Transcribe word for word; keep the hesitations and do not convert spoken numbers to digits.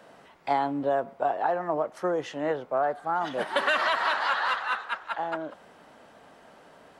And uh, I don't know what fruition is, but I found it. And